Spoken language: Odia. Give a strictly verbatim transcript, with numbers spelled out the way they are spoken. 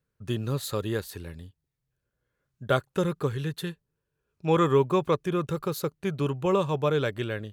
ଦିନ ସରିଆସିଲାଣି, ଡାକ୍ତର କହିଲେ ଯେ ମୋର ରୋଗ ପ୍ରତିରୋଧକ ଶକ୍ତି ଦୁର୍ବଳ ହବାରେ ଲାଗିଲାଣି ।